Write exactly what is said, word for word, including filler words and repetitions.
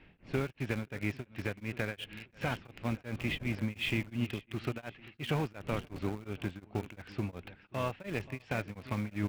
Sir tizenöt egész öt méteres, száz hatvan centis vízmélységű nyitott tuszodát és a hozzátartozó öltöző komplexumot. A fejlesztés száznyolcvan millió